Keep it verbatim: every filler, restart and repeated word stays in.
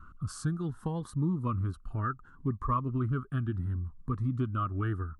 A single false move on his part would probably have ended him, but he did not waver.